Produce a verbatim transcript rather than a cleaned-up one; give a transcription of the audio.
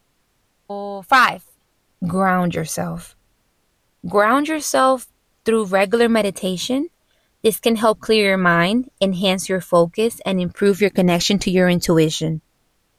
Five, ground yourself. Ground yourself through regular meditation. This can help clear your mind, enhance your focus, and improve your connection to your intuition.